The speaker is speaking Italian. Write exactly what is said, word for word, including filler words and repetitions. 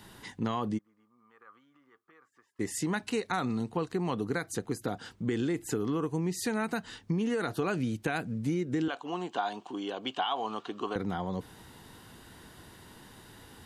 no, di ma che hanno in qualche modo, grazie a questa bellezza della loro commissionata, migliorato la vita di, della comunità in cui abitavano, che governavano.